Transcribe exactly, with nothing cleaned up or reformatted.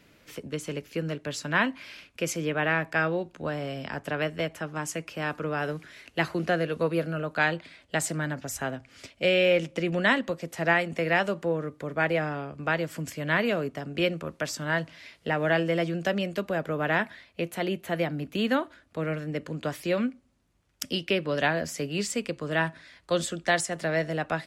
de selección del personal que se llevará a cabo pues a través de estas bases que ha aprobado la Junta del Gobierno local la semana pasada. El tribunal pues que estará integrado por, por varias, varios funcionarios y también por personal laboral del ayuntamiento pues aprobará esta lista de admitidos por orden de puntuación y que podrá seguirse y que podrá consultarse a través de la página